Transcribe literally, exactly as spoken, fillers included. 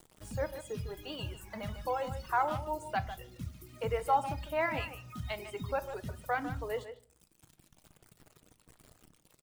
surfaces with ease and employs powerful suction. It is also carrying and is equipped with a front collision